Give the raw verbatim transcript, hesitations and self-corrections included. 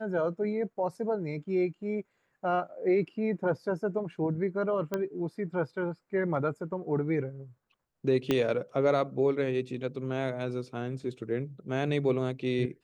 जाओ तो ये पॉसिबल नहीं है कि एक ही अ, एक ही थ्रस्टर से तुम शूट भी करो और फिर उसी थ्रस्टर के मदद से तुम उड़ भी रहे हो। देखिए यार, अगर आप बोल रहे हैं ये चीज़ है तो मैं एज अ साइंस स्टूडेंट मैं नहीं बोलूँगा कि